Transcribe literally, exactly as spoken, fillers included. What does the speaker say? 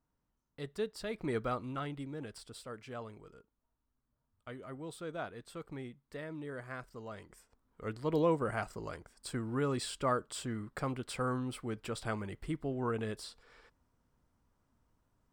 It did take me about ninety minutes to start gelling with it. I, I will say that. It took me damn near half the length, or a little over half the length, to really start to come to terms with just how many people were in it.